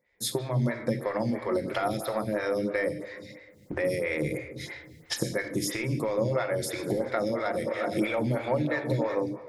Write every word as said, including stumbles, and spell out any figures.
sumamente económico. La entrada son alrededor de, de setenta y cinco dólares, cincuenta dólares. Y lo mejor de todo